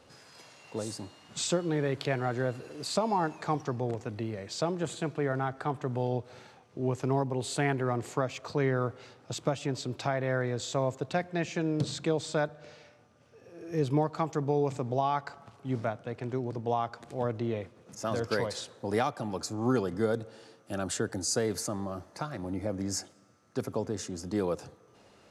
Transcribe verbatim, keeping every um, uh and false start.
glazing? Certainly they can, Roger. Some aren't comfortable with a D A. Some just simply are not comfortable with an orbital sander on fresh clear, especially in some tight areas. So if the technician's skill set is more comfortable with a block, you bet they can do it with a block or a D A. Sounds Their great. Choice. Well, the outcome looks really good, and I'm sure can save some uh, time when you have these difficult issues to deal with.